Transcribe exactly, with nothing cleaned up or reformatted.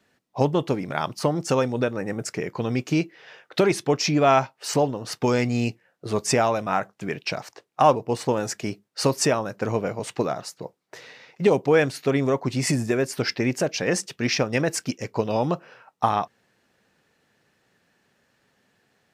hodnotovým rámcom celej modernej nemeckej ekonomiky, ktorý spočíva v slovnom spojení soziale Marktwirtschaft, alebo po slovensky sociálne trhové hospodárstvo. Ide o pojem, s ktorým v roku tisícdeväťstoštyridsaťšesť prišiel nemecký ekonóm a